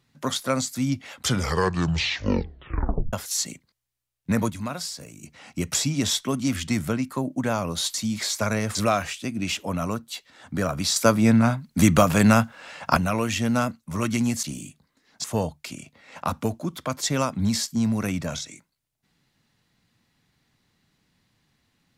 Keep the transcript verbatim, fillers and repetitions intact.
prostranství před hradem svatý. Neboť v Marseille je příjezd lodi vždy velikou událostí staré, zvláště když ona loď byla vystavěna, vybavena a naložena v loděnicí z fóky a pokud patřila místnímu rejdaři.